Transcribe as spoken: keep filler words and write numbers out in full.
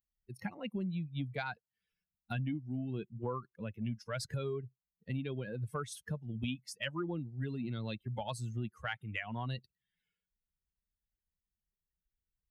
It's kind of like when you, you've got a new rule at work, like a new dress code. And, you know, when, the first couple of weeks, everyone really, you know, like your boss is really cracking down on it.